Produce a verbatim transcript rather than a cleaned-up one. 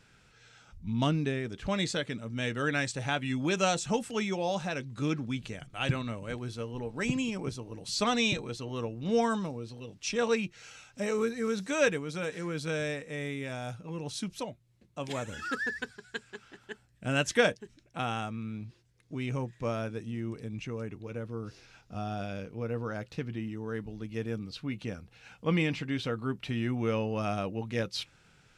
Monday, the twenty-second of May. Very nice to have you with us. Hopefully you all had a good weekend. I don't know. It was a little rainy. It was a little sunny. It was a little warm. It was a little chilly. It was it was good. It was a it was a a, uh, a little soupçon of weather, and that's good. Um, we hope uh, that you enjoyed whatever. Uh, whatever activity you were able to get in this weekend. Let me introduce our group to you. We'll uh, we'll get